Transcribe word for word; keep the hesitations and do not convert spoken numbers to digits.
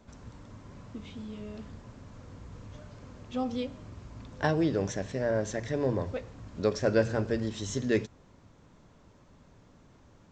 Depuis euh, janvier. Ah oui, donc ça fait un sacré moment. Oui. Donc ça doit être un peu difficile de